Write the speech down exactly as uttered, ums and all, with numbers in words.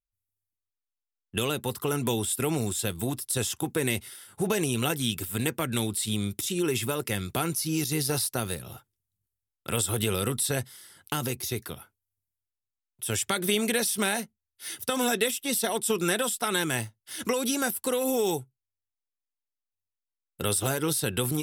Dole pod klenbou stromů se vůdce skupiny, hubený mladík v nepadnoucím příliš velkém pancíři, zastavil. Rozhodil ruce a vykřikl. Což pak vím, kde jsme? V tomhle dešti se odsud nedostaneme. Bloudíme v kruhu. Rozhlédl se dovnitř